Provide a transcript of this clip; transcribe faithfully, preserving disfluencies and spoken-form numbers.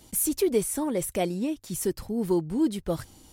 Si tu descends l'escalier qui se trouve au bout du portail,